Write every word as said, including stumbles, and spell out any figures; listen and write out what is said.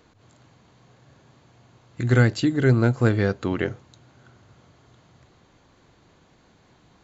играть игры на клавиатуре